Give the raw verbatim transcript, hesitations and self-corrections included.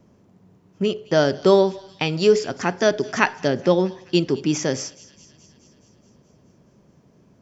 knead the dough and use a cutter to cut the dough into pieces.